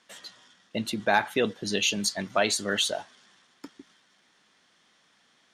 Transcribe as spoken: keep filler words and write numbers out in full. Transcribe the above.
into backfield positions and vice versa.